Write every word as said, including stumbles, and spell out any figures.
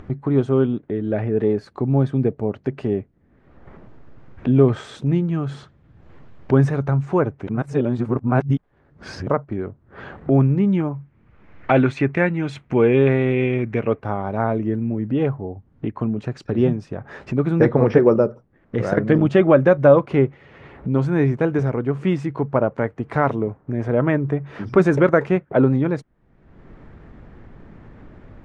Muy curioso el, el ajedrez, cómo es un deporte que los niños pueden ser tan fuertes, más se lanzan por más di- sí, rápido. Un niño a los siete años puede derrotar a alguien muy viejo y con mucha Sí. experiencia. Siento que es un Hay como mucha deporte igualdad, exacto, hay mucha realmente. igualdad, dado que no se necesita el desarrollo físico para practicarlo necesariamente. Pues es verdad que a los niños les